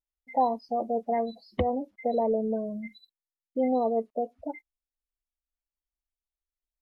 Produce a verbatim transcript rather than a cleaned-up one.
caso de traducciones del alemán, sino de textos